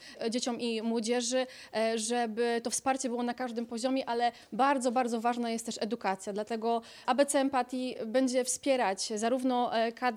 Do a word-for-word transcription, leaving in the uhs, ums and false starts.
dzieciom i młodzieży, żeby to wsparcie było na każdym poziomie, ale bardzo, bardzo ważna jest też edukacja. Dlatego A B C Empatii będzie wspierać zarówno kadrę